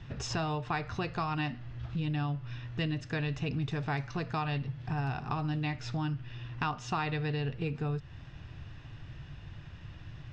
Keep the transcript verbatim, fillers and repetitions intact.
So if I click on it, you know, then it's going to take me to, if I click on it uh, on the next one outside of it, it, it goes